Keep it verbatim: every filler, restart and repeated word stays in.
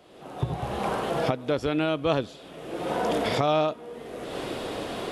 حدثنا بهز حا